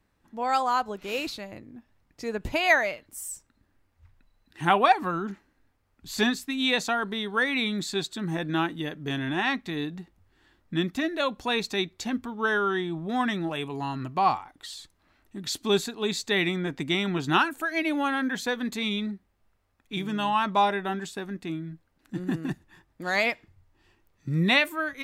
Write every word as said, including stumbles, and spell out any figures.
moral obligation to the parents. However, since the E S R B rating system had not yet been enacted, Nintendo placed a temporary warning label on the box, explicitly stating that the game was not for anyone under seventeen, even mm. though I bought it under seventeen. Mm-hmm. Right? Never